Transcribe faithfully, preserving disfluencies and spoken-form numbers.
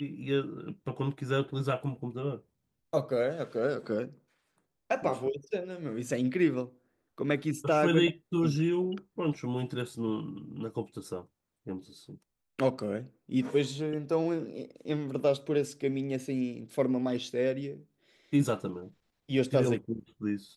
e, e, para quando quiser utilizar como computador. Ok, ok, ok. É pá, Mas, boa cena, meu. Isso é incrível. Como é que isso mas está a foi daí que acontecer? surgiu, pronto, o meu interesse no- na computação, digamos assim. Ok. E depois, então, en- enverdaste por esse caminho assim, de forma mais séria. Exatamente. E hoje Tirei estás um aqui. curso disso.